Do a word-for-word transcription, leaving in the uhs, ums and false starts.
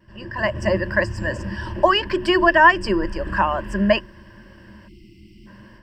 You collect over Christmas. Or you could do what I do with your cards and make